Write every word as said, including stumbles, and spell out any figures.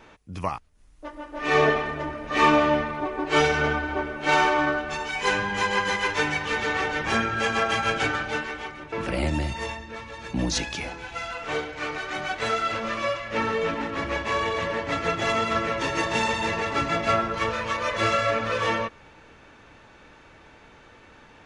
два. Vreme muzike.